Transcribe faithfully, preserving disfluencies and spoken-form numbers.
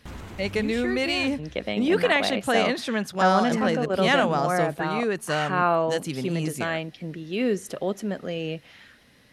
Make a you new sure MIDI. Can. And you can actually way. play so instruments well and play the piano well. So for you, it's um, how that's even human easier. design can be used to ultimately